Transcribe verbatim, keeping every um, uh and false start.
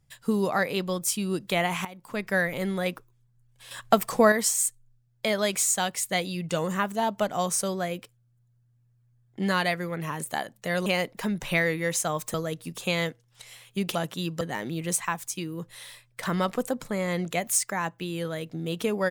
who are able to get ahead quicker. And like, of course, it like sucks that you don't have that, but also like not everyone has that. They can't compare yourself to like, you can't, you get lucky, but them, you just have to come up with a plan, get scrappy, like make it work